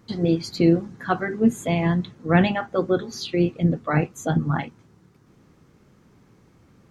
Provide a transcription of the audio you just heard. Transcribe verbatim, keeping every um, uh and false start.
And these two, covered with sand, running up the little street in the bright sunlight.